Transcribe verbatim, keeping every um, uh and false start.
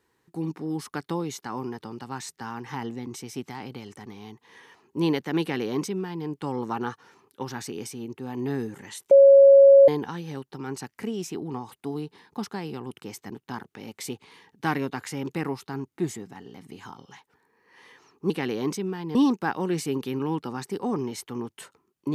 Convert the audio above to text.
Kun puuska toista onnetonta vastaan hälvensi sitä edeltäneen, niin että mikäli ensimmäinen tolvana osasi esiintyä nöyrästi, hänen aiheuttamansa kriisi unohtui, koska ei ollut kestänyt tarpeeksi tarjotakseen perustan pysyvälle vihalle. Mikäli ensimmäinen, niinpä olisinkin luultavasti onnistunut,